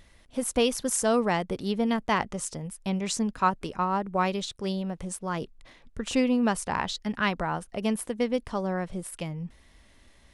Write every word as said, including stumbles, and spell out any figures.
His face was so red that even at that distance, Anderson caught the odd whitish gleam of his light, protruding mustache and eyebrows against the vivid color of his skin.